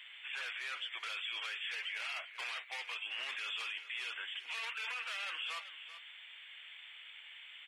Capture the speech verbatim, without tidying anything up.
Os eventos que o Brasil vai sediar, como a Copa do Mundo e as Olimpíadas, vão demandar os